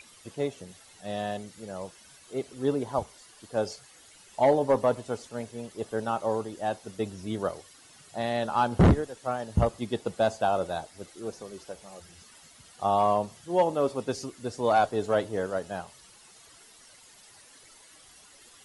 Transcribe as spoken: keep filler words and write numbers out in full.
education, and you know, it really helps because all of our budgets are shrinking if they're not already at the big zero. And I'm here to try and help you get the best out of that with, with some of these technologies. Um, who all knows what this this little app is right here, right now?